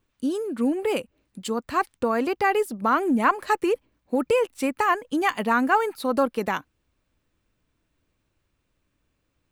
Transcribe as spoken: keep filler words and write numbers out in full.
ᱤᱧ ᱨᱩᱢᱨᱮ ᱡᱚᱛᱷᱟᱛ ᱴᱚᱭᱞᱮᱴᱟᱨᱤᱡ ᱵᱟᱝ ᱧᱟᱢ ᱠᱷᱟᱹᱛᱤᱨ ᱦᱳᱴᱮᱞ ᱪᱮᱛᱟᱱ ᱤᱧᱟᱹᱜ ᱨᱟᱸᱜᱟᱣ ᱤᱧ ᱥᱚᱫᱚᱨ ᱠᱮᱫᱟ ᱾